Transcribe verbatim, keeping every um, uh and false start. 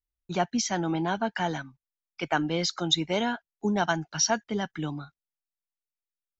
Llapis s'anomenava càlam, que també es considera un avantpassat de la ploma.